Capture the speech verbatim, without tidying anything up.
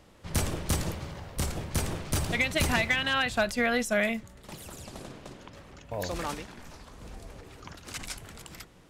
They're gonna take high ground now. I shot too early. Sorry. Oh. Someone on me.